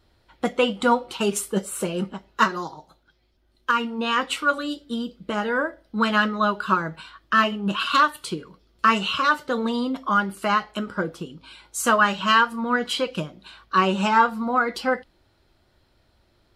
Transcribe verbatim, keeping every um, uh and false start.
but they don't taste the same at all. I naturally eat better when I'm low carb. I have to. I have to lean on fat and protein. So I have more chicken. I have more turkey.